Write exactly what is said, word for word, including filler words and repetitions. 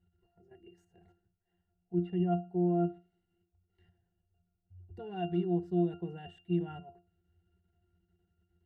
az egészet. Úgyhogy akkor további jó szórakozást kívánok!